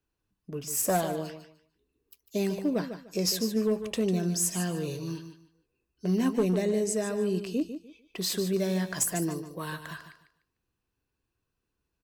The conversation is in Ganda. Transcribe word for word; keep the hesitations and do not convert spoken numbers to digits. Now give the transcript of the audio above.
buli ssaawa. Enkuba esuubirwa okutonnya mu ssaawa emu. Mu nnaku endala eza wiiki tusuubirayo akasana okwaka.